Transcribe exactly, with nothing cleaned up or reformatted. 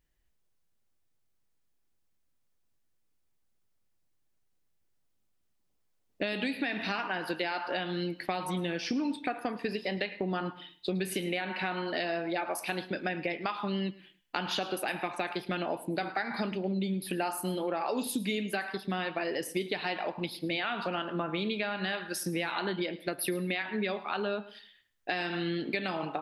Äh, durch meinen Partner, also der hat ähm, quasi eine Schulungsplattform für sich entdeckt, wo man so ein bisschen lernen kann, äh, ja, was kann ich mit meinem Geld machen, anstatt es einfach, sag ich mal, nur auf dem Bankkonto rumliegen zu lassen oder auszugeben, sag ich mal, weil es wird ja halt auch nicht mehr, sondern immer weniger, ne? Wissen wir ja alle, die Inflation merken wir auch alle. Ähm, genau, und